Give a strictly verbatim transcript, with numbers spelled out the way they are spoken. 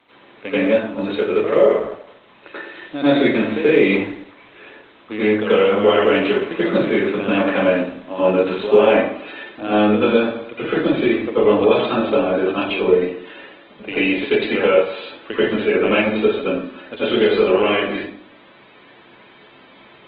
finger on the tip of the probe. And as we can see, we've got a wide range of frequencies that now come in on the display. And the, the frequency over on the left-hand side is actually the sixty hertz frequency of the main system. As we go to the right,